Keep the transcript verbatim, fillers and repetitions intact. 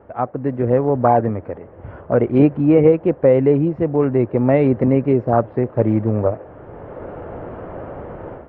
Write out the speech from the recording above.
अक़्द जो है वो बाद में करे, और एक ये है कि पहले ही से बोल दे कि मैं इतने के हिसाब से खरीदूंगा।